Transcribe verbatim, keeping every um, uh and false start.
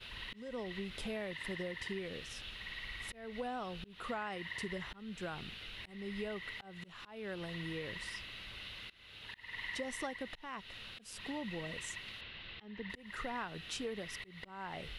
Little we cared for their tears. Farewell we cried to the humdrum and the yoke of the hireling years. Just like a pack of schoolboys, and the big crowd cheered us goodbye